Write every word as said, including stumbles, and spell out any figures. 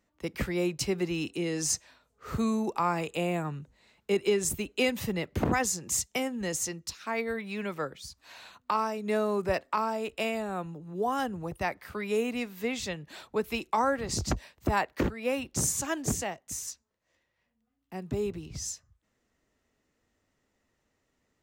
that creativity is who I am. It is the infinite presence in this entire universe. I know that I am one with that creative vision, with the artist that creates sunsets and babies.